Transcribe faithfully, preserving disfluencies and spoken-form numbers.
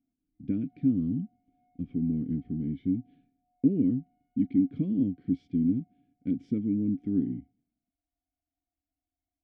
dot com for more information, or you can call Christina at seven one three,